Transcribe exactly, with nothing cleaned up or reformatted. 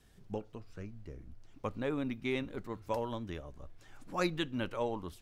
both upside down. But now and again it would fall on the other. Why didn't it always